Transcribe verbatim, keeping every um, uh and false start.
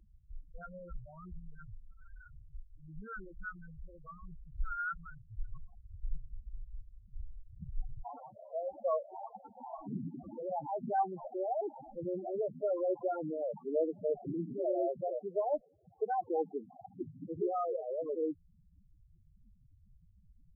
That was one thing that you really come and hold on to time. Yeah, head down the stairs, and then I'm going to throw right down there. The other person, you see how I got you guys? Get out, open. If you are, yeah,